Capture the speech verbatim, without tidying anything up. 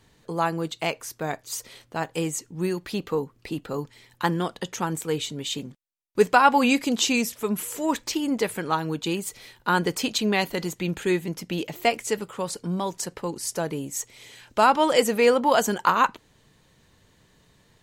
language experts, that is real people, people, and not a translation machine. With Babbel, you can choose from fourteen different languages, and the teaching method has been proven to be effective across multiple studies. Babbel is available as an app